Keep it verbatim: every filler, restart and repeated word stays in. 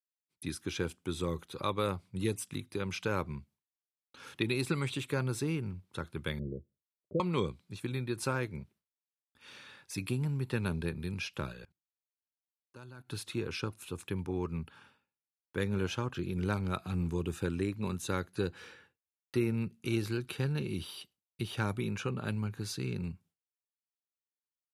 Dies Geschäft besorgt, aber jetzt liegt er im Sterben. »Den Esel möchte ich gerne sehen«, sagte Bengele. »Komm nur, ich will ihn dir zeigen.« Sie gingen miteinander in den Stall. Da lag das Tier erschöpft auf dem Boden. Bengele schaute ihn lange an, wurde verlegen und sagte, »Den Esel kenne ich, ich habe ihn schon einmal gesehen.«